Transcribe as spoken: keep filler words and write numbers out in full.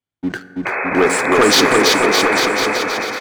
with crazy, crazy, crazy, crazy, crazy, crazy.